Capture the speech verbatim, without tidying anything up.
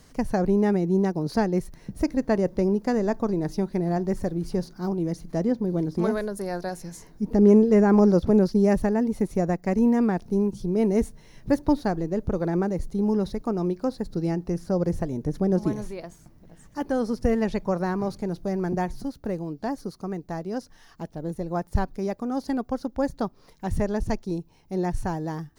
Sabrina Medina González, secretaria técnica de la Coordinación General de Servicios a Universitarios. Muy buenos días. Muy buenos días, gracias. Y también le damos los buenos días a la licenciada Karina Martín Jiménez, responsable del programa de estímulos económicos estudiantes sobresalientes. Buenos días. Buenos días. A todos ustedes les recordamos que nos pueden mandar sus preguntas, sus comentarios a través del WhatsApp que ya conocen o, por supuesto, hacerlas aquí en la sala